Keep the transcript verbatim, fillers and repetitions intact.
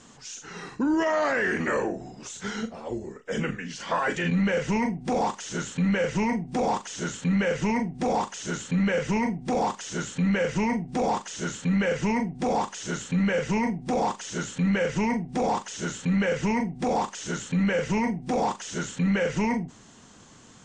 Rhinos! Our enemies hide in metal boxes, metal boxes, metal boxes, metal boxes, metal boxes, metal boxes, metal boxes, metal boxes, metal boxes, metal boxes, metal